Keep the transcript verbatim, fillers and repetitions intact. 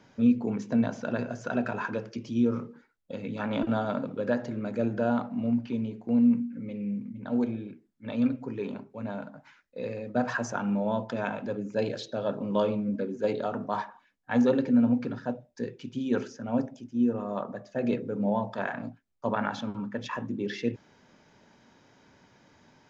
ميك ومستني أسألك, أسألك على حاجات كتير. يعني أنا بدأت المجال ده ممكن يكون من من أول من أيام الكلية، وأنا ببحث عن مواقع، ده بإزاي أشتغل أونلاين، ده بإزاي أربح. عايز أقول لك إن أنا ممكن أخدت كتير سنوات كتيرة بتفاجئ بمواقع، طبعا عشان ما كانش حد بيرشد